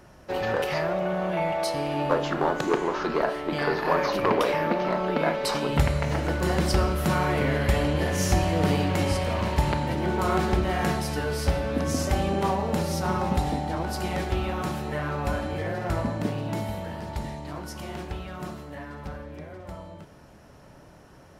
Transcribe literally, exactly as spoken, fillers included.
But you won't be able to forget, because once you're away, you can't get back to sleep. And the bed's on fire and the ceiling is gone, and your mom and dad still sing the same old song. Don't scare me off now, I'm your only friend. Don't scare me off now, I'm your only